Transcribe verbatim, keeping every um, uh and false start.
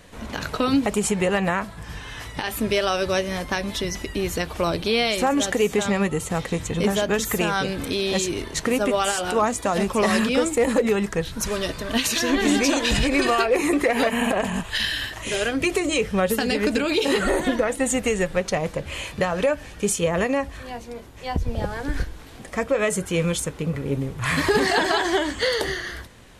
Tako. A ti si bila na? Ja sam bila ove godine na takmičenju iz, iz ekologije. Stvarno škripiš, sam, nemoj da se okrećeš, baš, baš škripi. I škripi tvoja stolica. Ekologiju. Ko se ljuljkaš. Zbunjujete me nešto što mi pričam. Izvini, volim te. Dobro. Pite njih, možda. Sa neko drugi. Dosta si ti za početak. Dobro, ti si Jelena. Ja sam, ja sam Jelena. Kakve veze ti imaš sa pingvinima?